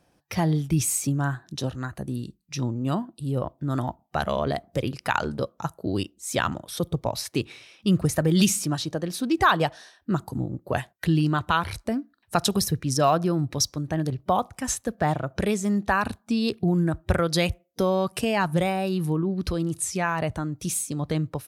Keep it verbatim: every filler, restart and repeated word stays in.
caldissima giornata di giugno. Io non ho parole per il caldo a cui siamo sottoposti in questa bellissima città del sud Italia, ma comunque, clima a parte, faccio questo episodio un po' spontaneo del podcast per presentarti un progetto che avrei voluto iniziare tantissimo tempo